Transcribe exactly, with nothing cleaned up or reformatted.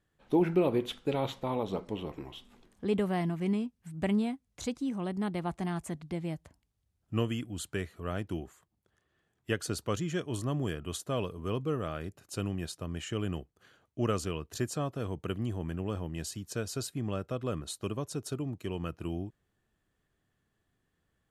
To už byla věc, která stála za pozornost. Lidové noviny v Brně třetího ledna devatenáct set devět. Nový úspěch Wrightův. Jak se z Paříže oznamuje, dostal Wilbur Wright cenu města Michelinu. Urazil třicátého prvního minulého měsíce se svým létadlem sto dvacet sedm kilometrů